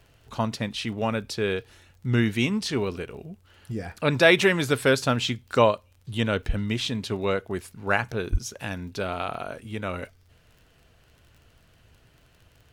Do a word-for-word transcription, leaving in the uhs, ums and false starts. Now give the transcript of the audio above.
content she wanted to move into a little. Yeah. And Daydream is the first time she got, you know, permission to work with rappers and, uh, you know,